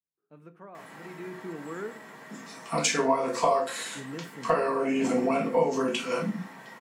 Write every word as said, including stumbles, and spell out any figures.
of the cross. What do you do to a word? Not sure why the clock priority even went over to them.